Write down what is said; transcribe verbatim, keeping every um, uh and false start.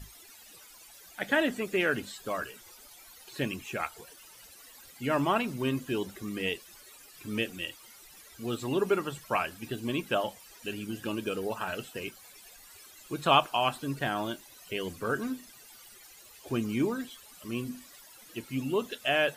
I kind of think they already started sending Shockwave. The Armani Winfield commit commitment was a little bit of a surprise because many felt that he was going to go to Ohio State with top Austin talent Caleb Burton, Quinn Ewers. I mean, if you look at